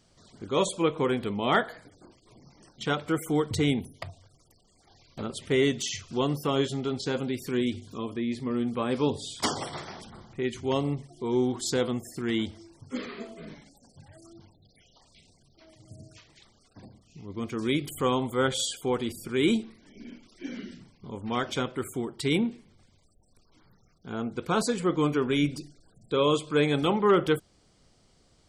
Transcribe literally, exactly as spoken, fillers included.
The Gospel according to Mark, chapter fourteen. That's page one thousand seventy-three of these maroon Bibles. Page one thousand seventy-three. We're going to read from verse forty-three of Mark chapter fourteen. And the passage we're going to read does bring a number of different